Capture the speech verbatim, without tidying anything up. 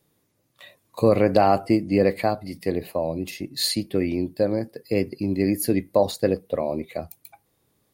Corredati di recapiti telefonici, sito internet ed indirizzo di posta elettronica.